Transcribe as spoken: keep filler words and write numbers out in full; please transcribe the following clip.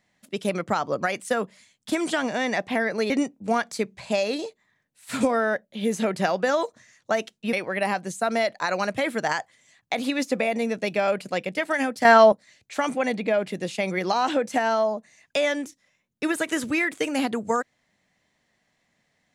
became a problem, right? So Kim Jong-un apparently didn't want to pay for his hotel bill. Like, you know, we're going to have the summit. I don't want to pay for that. And he was demanding that they go to like a different hotel. Trump wanted to go to the Shangri-La Hotel. And it was like this weird thing they had to work.